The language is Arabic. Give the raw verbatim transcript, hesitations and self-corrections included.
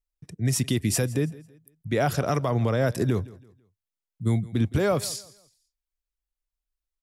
نسي كيف يسدد باخر اربع مباريات له بالبلاي اوفز.